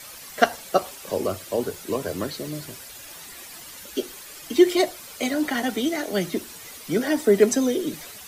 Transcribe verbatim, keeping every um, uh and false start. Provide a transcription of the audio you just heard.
Cut. Oh, hold on. Hold it. Lord have mercy on myself. You, you can't. It don't gotta be that way. You, you have freedom to leave.